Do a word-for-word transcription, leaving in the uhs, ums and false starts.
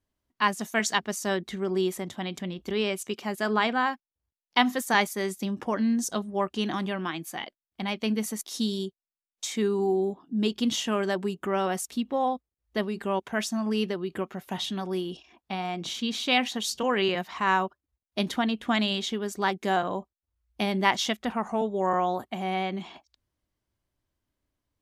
as the first episode to release in twenty twenty-three is because Delilah emphasizes the importance of working on your mindset. And I think this is key to making sure that we grow as people, that we grow personally, that we grow professionally. And she shares her story of how in twenty twenty she was let go and that shifted her whole world. And